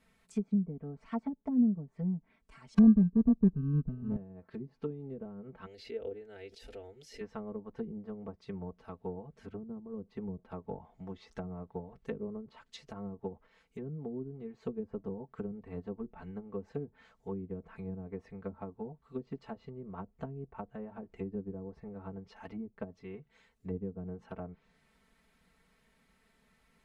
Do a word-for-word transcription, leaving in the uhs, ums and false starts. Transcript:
지신 대로 사셨다는 것을 다시 한번 깨닫게 됩니다. 네, 그리스도인이란 당시의 어린아이처럼 세상으로부터 인정받지 못하고 드러남을 얻지 못하고 무시당하고 때로는 착취당하고 이런 모든 일 속에서도 그런 대접을 받는 것을 오히려 당연하게 생각하고 그것이 자신이 마땅히 받아야 할 대접이라고 생각하는 자리까지 내려가는 사람.